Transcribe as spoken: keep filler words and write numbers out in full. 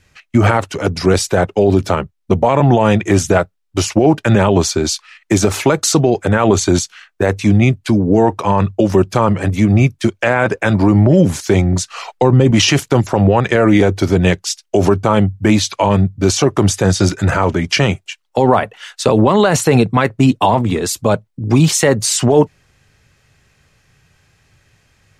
You have to address that all the time. The bottom line is that the SWOT analysis is a flexible analysis that you need to work on over time, and you need to add and remove things or maybe shift them from one area to the next over time based on the circumstances and how they change. All right. So one last thing, it might be obvious, but we said SWOT.